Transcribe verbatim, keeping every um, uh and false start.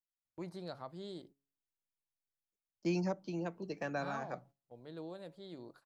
อุ้ยจริงเหรอครับพี่จริงครับจริงครับผู้จัดการดาอ้าวราครับผมไม่รู้เนี่ยพี่อยู่